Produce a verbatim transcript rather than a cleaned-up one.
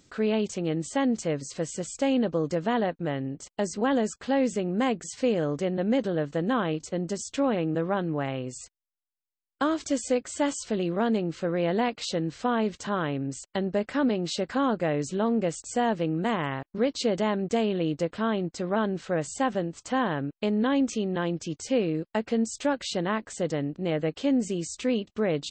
creating incentives for sustainable development, as well as closing Meigs Field in the middle of the night and destroying the runways. After successfully running for re-election five times, and becoming Chicago's longest-serving mayor, Richard M. Daley declined to run for a seventh term. In nineteen ninety-two, a construction accident near the Kinzie Street Bridge